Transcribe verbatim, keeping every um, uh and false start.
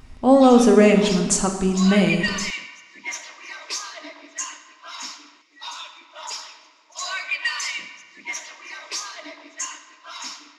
All those arrangements have been made.